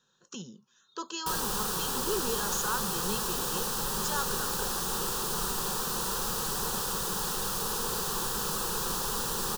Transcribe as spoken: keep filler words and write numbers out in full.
तो केवल भक्ति ही मेरा साथ देने के लिए जागना करती है।